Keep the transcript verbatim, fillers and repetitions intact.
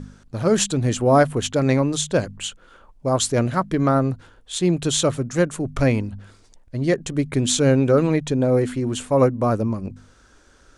The host and his wife were standing on the steps, whilst the unhappy man seemed to suffer dreadful pain, and yet to be concerned only to know if he was followed by the monk.